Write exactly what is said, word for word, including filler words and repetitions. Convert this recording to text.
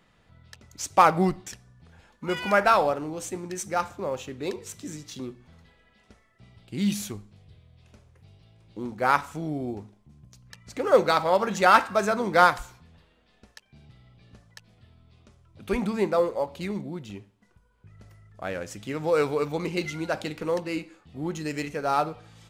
Espaguto. O meu ficou mais da hora. Não gostei muito desse garfo, não. Achei bem esquisitinho. Que isso? Um garfo... Isso aqui não é um garfo. É uma obra de arte baseada num garfo. Eu tô em dúvida em dar um ok e um good. Aí, ó. Esse aqui eu vou, eu, vou, eu vou me redimir daquele que eu não dei good. Deveria ter dado.